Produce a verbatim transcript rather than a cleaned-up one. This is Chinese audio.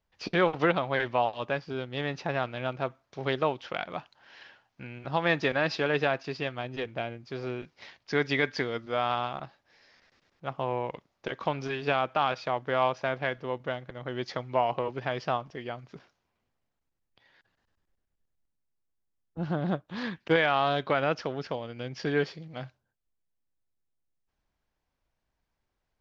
其实我不是很会包，但是勉勉强强能让它不会露出来吧。嗯，后面简单学了一下，其实也蛮简单的，就是折几个褶子啊，然后对控制一下大小，不要塞太多，不然可能会被撑爆，合不太上这个样子。对啊，管它丑不丑的，能吃就行了。